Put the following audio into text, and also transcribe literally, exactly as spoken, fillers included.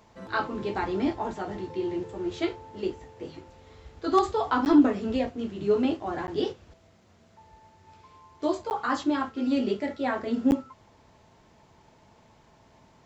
आप उनके बारे में और ज्यादा डिटेल इंफॉर्मेशन ले सकते हैं। तो दोस्तों अब हम बढ़ेंगे अपनी वीडियो में और आगे। दोस्तों आज मैं आपके लिए लेकर के आ गई हूँ